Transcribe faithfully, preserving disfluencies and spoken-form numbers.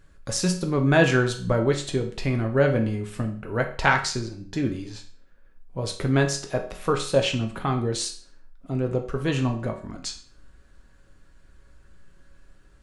A system of measures by which to obtain a revenue from direct taxes and duties was commenced at the first session of Congress under the Provisional Government.